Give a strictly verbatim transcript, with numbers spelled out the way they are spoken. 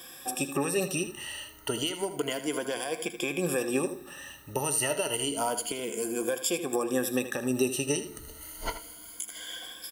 की क्लोजिंग की, तो ये वो बुनियादी वजह है कि ट्रेडिंग वैल्यू बहुत ज़्यादा रही आज के, अगरचे के वॉल्यूम्स में कमी देखी गई।